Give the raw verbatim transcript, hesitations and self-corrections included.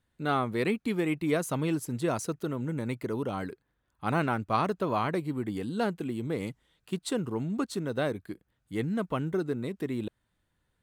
நான் வெரைட்டி வெரைட்டியா சமையல் செஞ்சு அசத்தணும்னு நினைக்கிற ஒரு ஆளு, ஆனா நான் பார்த்த வாடகை வீடு எல்லாத்துலயுமே கிச்சன் ரொம்ப சின்னதா இருக்கு, என்ன பண்றதுன்னே தெரியல.